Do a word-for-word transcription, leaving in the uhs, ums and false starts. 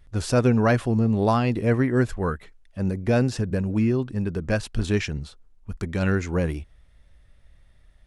The Southern riflemen lined every earthwork, and the guns had been wheeled into the best positions, with the gunners ready.